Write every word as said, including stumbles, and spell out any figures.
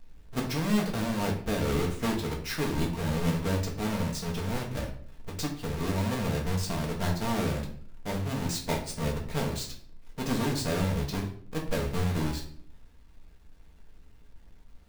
The dried unripe berry and fruit of a tree growing in great abundance in Jamaica, particularly on the northern side of that island, on hilly spots near the coast. It is also a native of both Indies.